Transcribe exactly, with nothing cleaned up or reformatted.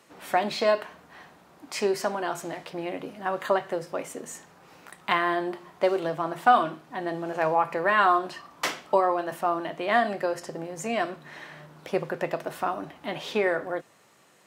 friendship to someone else in their community. And I would collect those voices. And they would live on the phone. And then when as I walked around, or when the phone at the end goes to the museum, people could pick up the phone and hear where